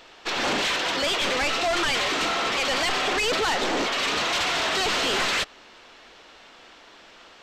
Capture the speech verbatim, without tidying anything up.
Late and right four minus. And the left three plus. fifty.